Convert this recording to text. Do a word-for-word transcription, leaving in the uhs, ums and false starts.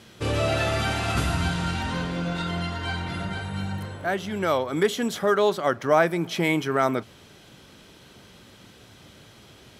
As you know, emissions hurdles are driving change around the